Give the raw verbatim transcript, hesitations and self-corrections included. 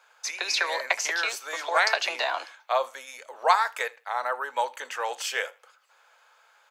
Booster will and execute before touching down of the rocket on a remote-controlled ship.